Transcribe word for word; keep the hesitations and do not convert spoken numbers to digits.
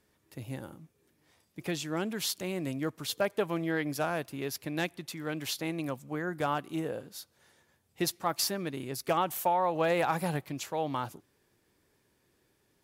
to Him. Because your understanding, your perspective on your anxiety is connected to your understanding of where God is. His proximity. Is God far away? I got to control my